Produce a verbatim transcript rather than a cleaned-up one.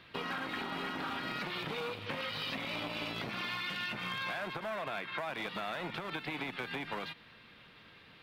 And tomorrow night, Friday at nine, tune to T V fifty for a